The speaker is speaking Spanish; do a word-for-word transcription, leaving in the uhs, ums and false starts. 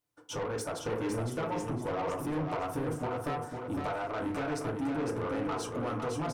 sobre estas fechas. Necesitamos tu colaboración para hacer fuerza y para erradicar este tipo de problemas. Cuantos más